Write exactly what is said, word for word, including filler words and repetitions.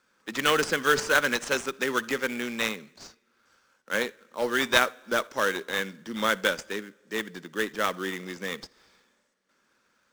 Did you notice in verse seven it says that they were given new names, right? I'll read that, that part and do my best. David, David did a great job reading these names.